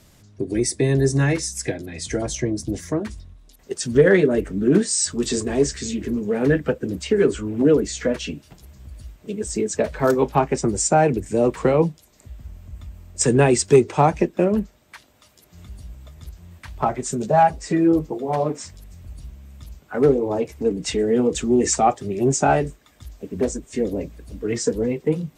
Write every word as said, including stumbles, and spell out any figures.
The waistband is nice. It's got nice drawstrings in the front. It's very like loose, which is nice because you can move around it, but the material is really stretchy. You can see it's got cargo pockets on the side with Velcro. It's a nice big pocket though. Pockets in the back too for wallets. I really like the material. It's really soft on the inside. Like it doesn't feel like abrasive or anything.